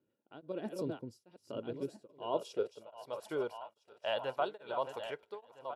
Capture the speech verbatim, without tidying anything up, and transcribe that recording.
Bare et sånt konsept jeg hadde blitt lyst til å avslutte med, som jeg tror eh, det er veldig relevant for krypto.